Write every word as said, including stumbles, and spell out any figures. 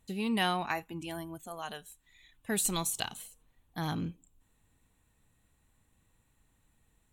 If you know, I've been dealing with a lot of personal stuff. Um,